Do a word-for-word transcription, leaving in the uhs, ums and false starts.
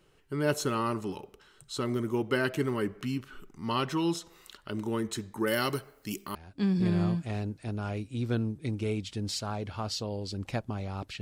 and that's an envelope. So I'm going to go back into my Beep modules. I'm going to grab the, mm-hmm. you know, and, and I even engaged in side hustles and kept my options.